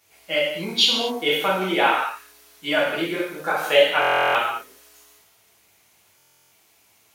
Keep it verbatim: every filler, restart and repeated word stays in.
É íntimo e familiar, e abriga um café agradável.